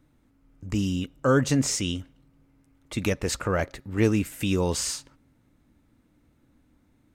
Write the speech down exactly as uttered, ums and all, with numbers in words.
the urgency to get this correct really feels